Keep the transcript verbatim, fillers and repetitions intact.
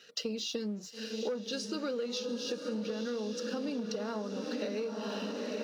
expectations or just the relationship in general, it's coming down, okay?